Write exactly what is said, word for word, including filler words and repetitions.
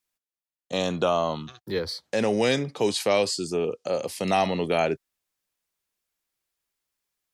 And um, yes, in a win, Coach Faust is a, a phenomenal guy to